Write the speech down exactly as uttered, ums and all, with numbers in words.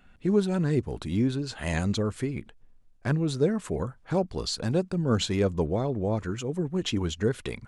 He was unable to use his hands or feet, and was therefore helpless and at the mercy of the wild waters over which he was drifting.